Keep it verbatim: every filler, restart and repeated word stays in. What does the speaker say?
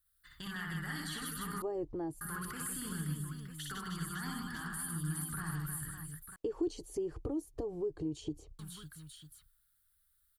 Иногда чувства бывают нас столько сильными, что мы не знаем, как с ними справиться. И хочется их просто выключить.